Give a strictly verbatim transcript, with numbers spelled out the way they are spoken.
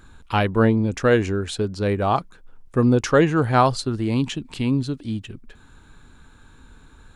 "I bring the treasure," said Zadok, "from the treasure house of the ancient kings of Egypt."